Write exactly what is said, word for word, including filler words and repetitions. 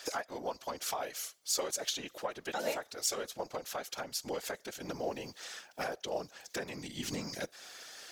one point five. So it's actually quite a big okay. factor. So it's one point five times more effective in the morning at dawn than in the evening.